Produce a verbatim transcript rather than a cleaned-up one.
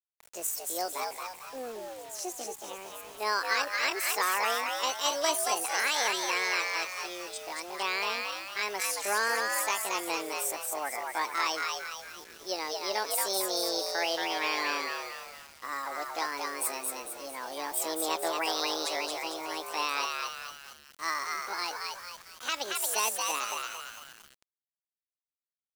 Just feel that. Mm, it's just embarrassing. No, I'm, I'm sorry. And, and listen, I am not a huge gun guy. I'm a strong Second Amendment supporter, but I, you know, you don't see me parading around uh, with guns, and, you know, you don't see me at the range or anything like that. Uh, but having said that,